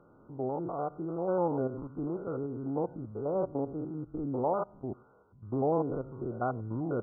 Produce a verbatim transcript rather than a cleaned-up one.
Bom, aqui não, né? Porque muitas vezes o nosso ideia, o estereótipo do homem da sociedade dura,